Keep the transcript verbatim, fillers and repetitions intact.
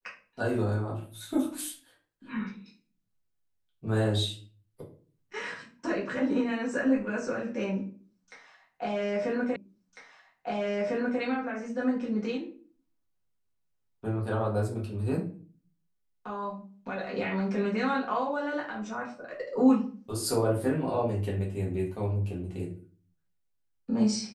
ايوه ايوه عارف. ماشي. طيب خليني انا اسالك بقى سؤال تاني. آه فيلم كريم آه فيلم كريم عبد العزيز ده من كلمتين؟ فيلم كريم عبد العزيز من كلمتين؟ اه ولا يعني من كلمتين، ولا اه ولا لا، مش عارفه. قول. بص هو الفيلم اه من كلمتين، بيتكون من كلمتين. ماشي.